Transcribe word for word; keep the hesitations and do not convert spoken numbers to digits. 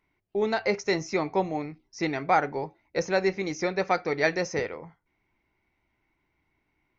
Una extensión común, sin embargo, es la definición de factorial de cero.